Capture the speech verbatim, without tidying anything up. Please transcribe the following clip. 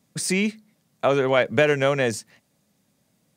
C, otherwise better known as